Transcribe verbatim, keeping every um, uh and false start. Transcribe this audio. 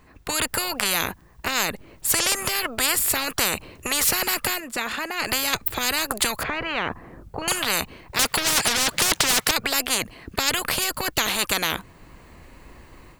ᱯᱟᱹᱨᱠᱟᱹᱣ ᱜᱮᱭᱟ ᱟᱨ ᱥᱤᱞᱤᱱᱰᱟᱨ ᱵᱮᱥ ᱥᱟᱶᱛᱮ ᱱᱤᱥᱟᱹᱱ ᱟᱠᱟᱱ ᱡᱟᱦᱟᱱᱟᱜ ᱨᱮᱭᱟᱜ ᱯᱷᱟᱨᱟᱠ ᱡᱚᱠᱷᱟᱭ ᱨᱮᱭᱟᱜ ᱠᱩᱱ ᱨᱮ ᱟᱠᱚᱣᱟᱜ ᱨᱚᱠᱮᱴ ᱨᱟᱠᱟᱵ ᱞᱟᱹᱜᱤᱫ ᱯᱟᱹᱨᱩᱠᱷᱤᱭᱟᱹ ᱠᱚ ᱛᱟᱦᱮᱸ ᱠᱟᱱᱟ।